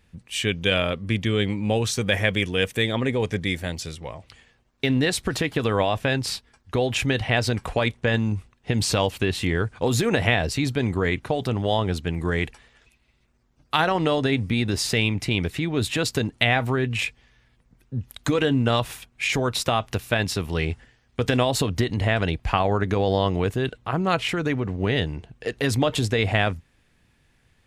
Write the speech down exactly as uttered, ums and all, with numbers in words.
should uh, be doing most of the heavy lifting. I'm going to go with the defense as well. In this particular offense, Goldschmidt hasn't quite been himself this year. Ozuna has. He's been great. Colton Wong has been great. I don't know they'd be the same team. If he was just an average, good enough shortstop defensively, but then also didn't have any power to go along with it, I'm not sure they would win as much as they have